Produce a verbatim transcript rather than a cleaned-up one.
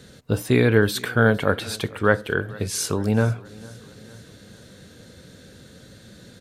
The theatre's current artistic director is Selina